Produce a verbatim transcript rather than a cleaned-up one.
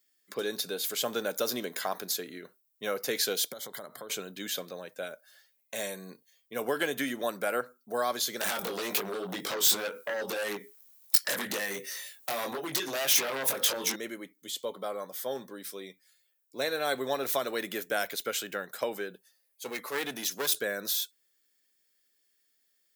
put into this for something that doesn't even compensate you. You know, it takes a special kind of person to do something like that. And, you know, we're going to do you one better. We're obviously going to have the link and we'll be posting it all day, every day. Um, what we did last year, I don't know if I told you, maybe we, we spoke about it on the phone briefly. Landon and I, we wanted to find a way to give back, especially during COVID. So we created these wristbands.